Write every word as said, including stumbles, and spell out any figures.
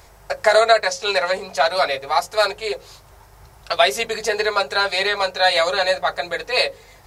Corona టెస్టులు నిర్వహించారు అనేది. వాస్తవానికి వైసీపీకి చెందిన మంత్ర వేరే మంత్ర ఎవరు అనేది పక్కన పెడితే